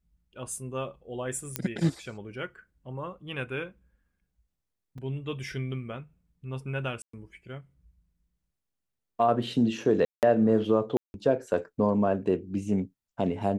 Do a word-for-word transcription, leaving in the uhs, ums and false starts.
aslında olaysız bir akşam olacak. Ama yine de bunu da düşündüm ben. Nasıl, ne dersin bu fikre? Abi şimdi şöyle, eğer mevzuata uyacaksak normalde bizim hani her